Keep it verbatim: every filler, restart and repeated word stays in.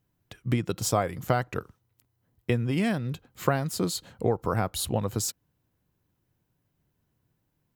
be the deciding factor. In the end, Francis, or perhaps one of his